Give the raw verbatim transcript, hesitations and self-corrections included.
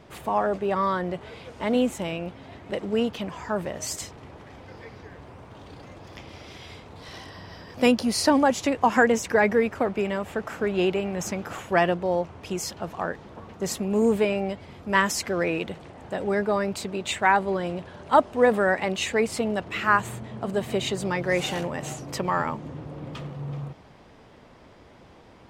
far beyond anything that we can harvest. Thank you so much to artist Gregory Corbino for creating this incredible piece of art, this moving masquerade that we're going to be traveling upriver and tracing the path of the fish's migration with tomorrow.